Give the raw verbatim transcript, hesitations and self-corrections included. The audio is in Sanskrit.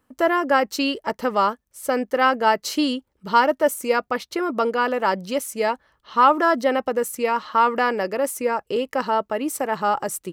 सन्तरागाछी अथवा सन्त्रागाछी भारतस्य पश्चिमबङ्गालराज्यस्य हाव्ड़ा जनपदस्य हाव्ड़ा नगरस्य एकः परिसरः अस्ति।